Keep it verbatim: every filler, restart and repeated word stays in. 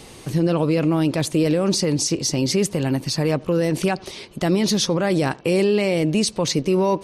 La acción del Gobierno en Castilla y León se, se insiste en la necesaria prudencia y también se subraya el eh, dispositivo